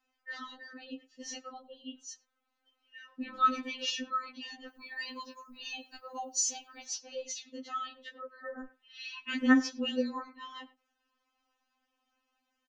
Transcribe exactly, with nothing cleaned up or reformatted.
you know, create physical needs. We want to make sure, again, that we are able to create the cold, sacred space for the dying to occur. And that's whether or not